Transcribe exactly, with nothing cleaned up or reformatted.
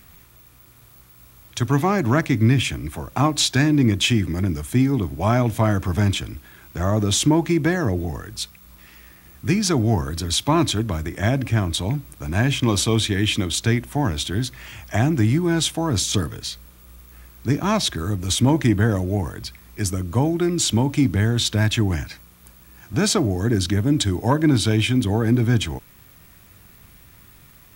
To provide recognition for outstanding achievement in the field of wildfire prevention, there are the Smokey Bear Awards. These awards are sponsored by the Ad Council, the National Association of State Foresters, and the U S Forest Service. The Oscar of the Smokey Bear Awards is the Golden Smokey Bear Statuette. This award is given to organizations or individuals